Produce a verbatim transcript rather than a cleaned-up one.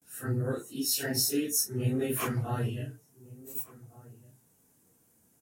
from northeastern states, mainly from Bahia.